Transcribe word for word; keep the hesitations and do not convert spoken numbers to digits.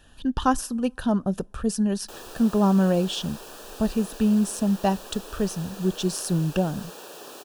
can possibly come of the prisoner's conglomeration, but his being sent back to prison, which is soon done.